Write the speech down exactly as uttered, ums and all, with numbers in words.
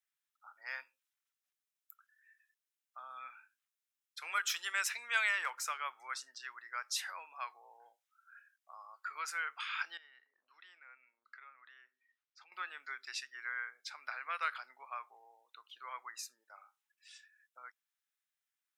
아멘. 어, 정말 주님의 생명의 역사가 무엇인지 우리가 체험하고 어, 그것을 많이 누리는 그런 우리 성도님들 되시기를 참 날마다 간구하고 또 기도하고 있습니다. 어,